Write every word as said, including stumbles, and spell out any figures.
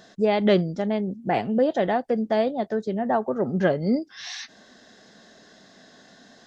gia đình, cho nên bạn biết rồi đó, kinh tế nhà tôi thì nó đâu có rủng rỉnh.